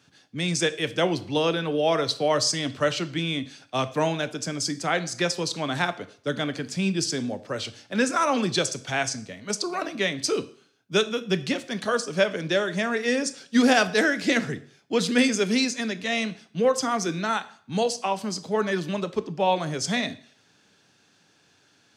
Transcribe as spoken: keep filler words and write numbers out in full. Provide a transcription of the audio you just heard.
Means that if there was blood in the water as far as seeing pressure being uh, thrown at the Tennessee Titans, guess what's going to happen? They're going to continue to send more pressure. And it's not only just the passing game. It's the running game, too. The, the, the gift and curse of having Derrick Henry is you have Derrick Henry, which means if he's in the game, more times than not, most offensive coordinators want to put the ball in his hand.